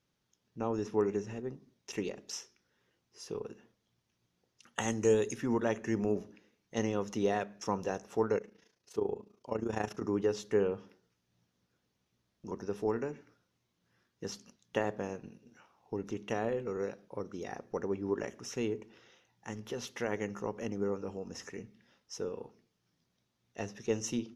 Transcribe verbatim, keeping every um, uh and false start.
Now this folder is having three apps. So and uh, if you would like to remove any of the app from that folder, so all you have to do, just uh, go to the folder, just tap and hold the tile or, or the app, whatever you would like to say it, and just drag and drop anywhere on the home screen. So as we can see,